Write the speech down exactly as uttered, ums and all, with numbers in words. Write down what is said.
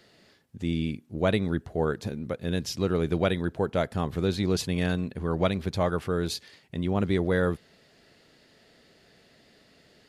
the wedding report, and, and it's literally the wedding report dot com. For those of you listening in who are wedding photographers and you want to be aware of